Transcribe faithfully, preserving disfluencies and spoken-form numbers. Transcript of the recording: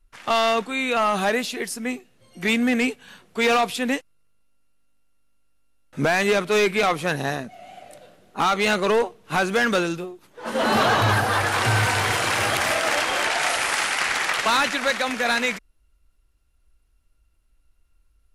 uh, कोई हरे shades में, green में नहीं, कोई और ऑप्शन है? बहन जी अब तो एक ही ऑप्शन है, आप यहाँ करो हस्बैंड बदल दो। पांच रुपए कम कराने